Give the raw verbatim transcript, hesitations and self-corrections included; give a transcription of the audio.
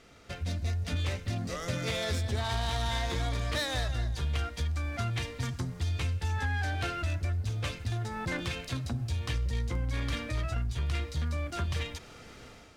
It's dry up there.